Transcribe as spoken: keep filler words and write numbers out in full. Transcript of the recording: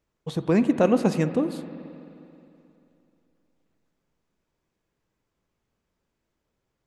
¿O se pueden quitar los asientos?